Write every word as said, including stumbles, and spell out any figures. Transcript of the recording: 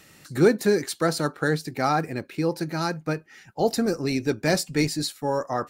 good to express our prayers to God and appeal to God, but ultimately the best basis for our